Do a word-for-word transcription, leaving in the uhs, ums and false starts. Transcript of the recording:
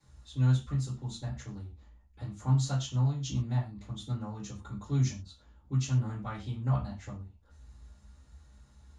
knows principles naturally, and from such knowledge in man comes the knowledge of conclusions, which are known by him not naturally.